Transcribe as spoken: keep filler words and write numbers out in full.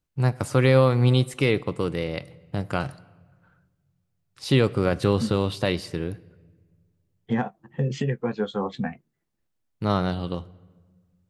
なんかそれを身につけることで、なんか視力が上昇したりする。いや、視力は上昇しない。なあ、なるほど。